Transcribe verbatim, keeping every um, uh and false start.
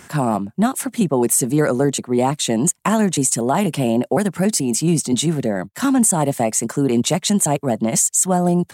Calm, not for people with severe allergic reactions, allergies to lidocaine, or the proteins used in Juvederm. Common side effects include injection site redness, swelling,